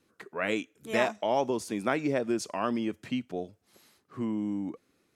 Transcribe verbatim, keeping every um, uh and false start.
right? Yeah. That all those things. Now you have this army of people who